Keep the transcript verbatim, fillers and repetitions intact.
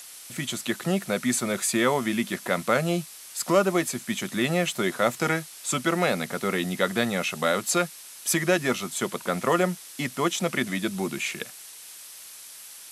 графических книг, написанных си и о великих компаний, складывается впечатление, что их авторы — супермены, которые никогда не ошибаются, всегда держат все под контролем и точно предвидят будущее.